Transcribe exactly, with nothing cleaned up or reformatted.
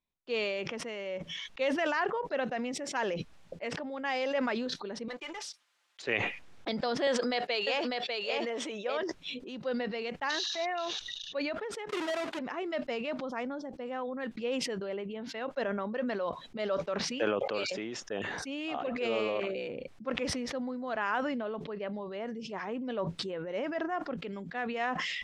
que, que, se, que es de largo, pero también se sale. Es como una L mayúscula, ¿sí me entiendes? Sí. Entonces me pegué, me pegué en el sillón y pues me pegué tan feo. Pues yo pensé primero que, ay, me pegué, pues ay, no se pega uno el pie y se duele bien feo, pero no, hombre, me lo, me lo torcí. Te lo torciste. Sí, ay, porque, porque se hizo muy morado y no lo podía mover. Dije, ay, me lo quiebré, ¿verdad? Porque nunca había